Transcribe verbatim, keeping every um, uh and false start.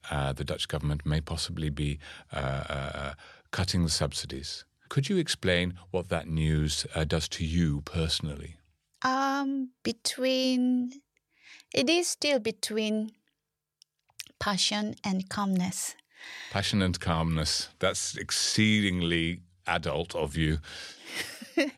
uh, the Dutch government may possibly be uh, uh, cutting the subsidies. Could you explain what that news uh, does to you personally? Um, between, it is still between passion and calmness. Passion and calmness. That's exceedingly adult of you.